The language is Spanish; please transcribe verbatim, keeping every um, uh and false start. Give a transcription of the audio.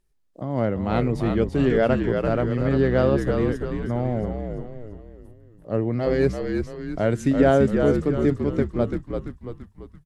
No, No, hermano, si yo hermano, te si yo te llegara a llegara a contar, a mí me contar, he a mí me he llegado a llegado a salir, salir, no, no, alguna alguna vez, vez, a ver si a ver ya si ya después con después con tiempo te tiempo te platico. platico, platico, platico.